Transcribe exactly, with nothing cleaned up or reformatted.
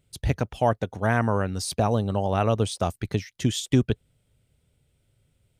pick apart the grammar and the spelling and all that other stuff because you're too stupid